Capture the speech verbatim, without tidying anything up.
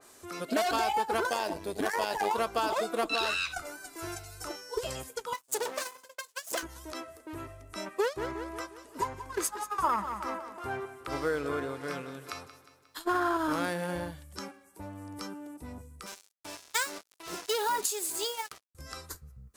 Tô atrapado, tô atrapado, tô atrapado, tô atrapado, tô atrapado. Overload, overload. Ai, ai. Que rantezinha.